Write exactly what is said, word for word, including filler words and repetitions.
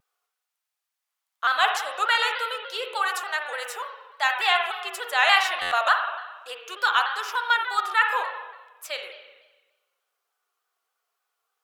আমার ছোটবেলায় তুমি কি করেছো না করেছো তাতে এখন কিছু যায় আসে না বাবা। একটু তো আত্মসম্মান বোধ রাখো ছেলে।